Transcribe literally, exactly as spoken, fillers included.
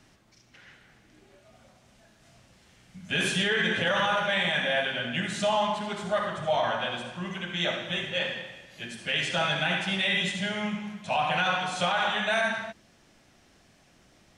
This year, the Carolina Band added a new song to its repertoire that has proven to be a big hit. It's based on the nineteen eighties tune, Talking Out the Side of Your Neck.